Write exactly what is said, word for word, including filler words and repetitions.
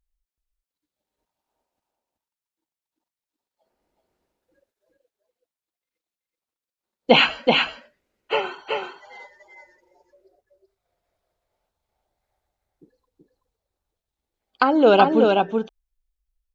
Allora, pur- Allora, purtroppo